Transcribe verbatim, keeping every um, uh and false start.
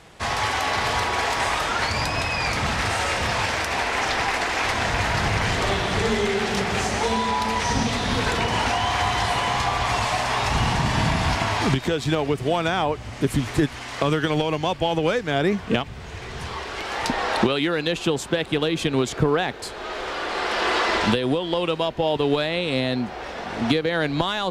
Because, you know, with one out, if you it, oh, they're going to load him up all the way, Matty. Yep. Well, your initial speculation was correct. They will load him up all the way and give Aaron Miles